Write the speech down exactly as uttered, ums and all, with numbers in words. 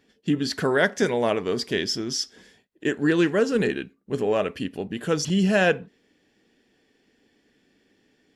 He was correct in a lot of those cases. It really resonated with a lot of people because he had